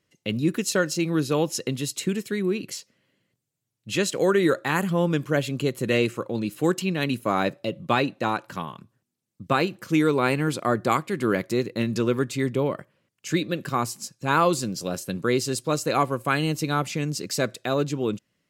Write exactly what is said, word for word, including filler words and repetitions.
and you could start seeing results in just two to three weeks. Just order your at-home impression kit today for only fourteen ninety-five at Byte dot com. Byte clear aligners are doctor-directed and delivered to your door. Treatment costs thousands less than braces, plus they offer financing options, accept eligible